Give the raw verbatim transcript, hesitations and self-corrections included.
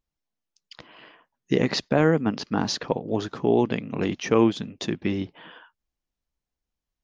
The experiment mascot was accordingly chosen to be